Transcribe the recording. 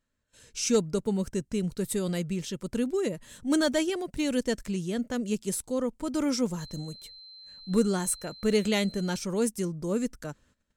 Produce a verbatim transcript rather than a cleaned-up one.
Щоб допомогти тим, хто цього найбільше потребує, ми надаємо пріоритет клієнтам, які скоро подорожуватимуть. Будь ласка, перегляньте наш розділ «Довідка»